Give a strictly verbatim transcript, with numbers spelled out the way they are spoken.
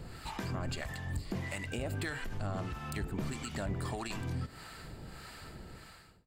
project. And after um, you're completely done coating